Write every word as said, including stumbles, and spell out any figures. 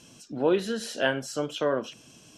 Voices and some sort of